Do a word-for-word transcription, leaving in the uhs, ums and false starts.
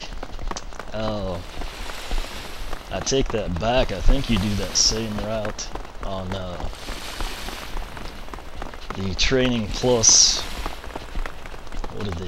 Oh, I take that back. I think you do that same route on uh, the Training Plus. What did they